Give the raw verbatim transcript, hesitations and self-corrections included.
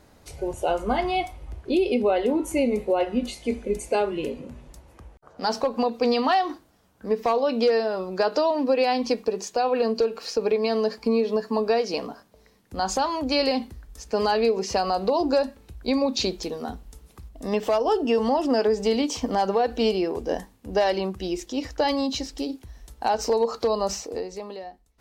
сознания и эволюции мифологических представлений. Насколько мы понимаем, мифология в готовом варианте представлена только в современных книжных магазинах. На самом деле становилась она долго и мучительно. Мифологию можно разделить на два периода. Доолимпийский, хтонический, от слова «хтонос» – земля,